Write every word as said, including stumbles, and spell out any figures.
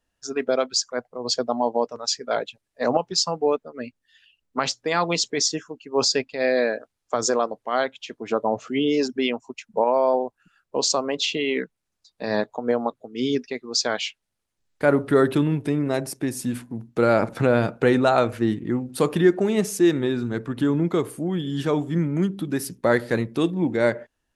libera a bicicleta para você dar uma volta na cidade. É uma opção boa também. Mas tem algo específico que você quer fazer lá no parque, tipo jogar um frisbee, um futebol, ou somente é, comer uma comida? O que é que você acha? Cara, o pior é que eu não tenho nada específico pra, pra, pra ir lá ver. Eu só queria conhecer mesmo. É porque eu nunca fui e já ouvi muito desse parque, cara, em todo lugar.